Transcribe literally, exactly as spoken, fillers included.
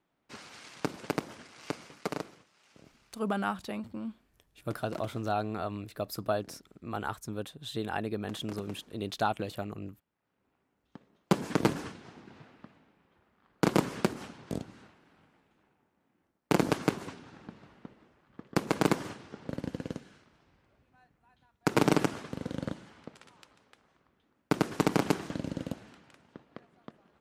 drüber nachdenken. Ich wollte gerade auch schon sagen, ähm, ich glaube, sobald man achtzehn wird, stehen einige Menschen so im, in den Startlöchern und